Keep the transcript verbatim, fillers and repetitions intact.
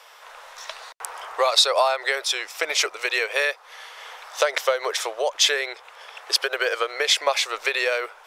Right, so I am going to finish up the video here. Thank you very much for watching. It's been a bit of a mishmash of a video.